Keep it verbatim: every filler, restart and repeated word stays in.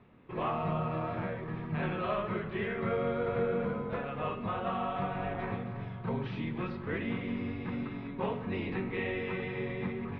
Life, and I love her dearer than I love my life. Oh, she was pretty, both neat and gay.